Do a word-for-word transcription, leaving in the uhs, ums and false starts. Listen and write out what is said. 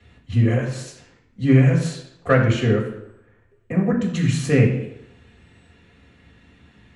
"Yes, yes," cried the sheriff. "And what did you say?"